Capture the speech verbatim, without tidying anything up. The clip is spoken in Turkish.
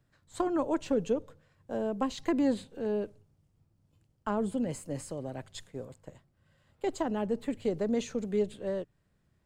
Sonra o çocuk başka bir arzu nesnesi olarak çıkıyor ortaya. Geçenlerde Türkiye'de meşhur bir